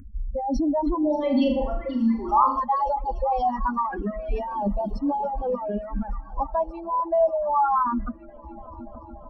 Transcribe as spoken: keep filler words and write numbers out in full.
เดี๋ยวฉันจะทำยังไงดีปกติอยู่รอดมาได้ก็โอเคตลอดเลยอ่ะแกช่วยตลอดเลยแบบโอเคไม่รอดเลยว่ะ